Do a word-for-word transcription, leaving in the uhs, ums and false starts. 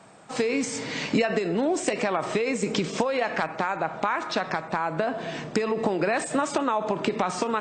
fez e a denúncia que ela fez e que foi acatada, a parte acatada pelo Congresso Nacional, porque passou na